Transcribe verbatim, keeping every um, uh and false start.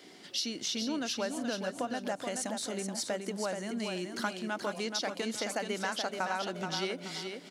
Chez, chez nous, on a choisi de ne pas mettre de la pression sur les municipalités voisines et tranquillement, pas vite, chacune fait sa démarche à travers le budget.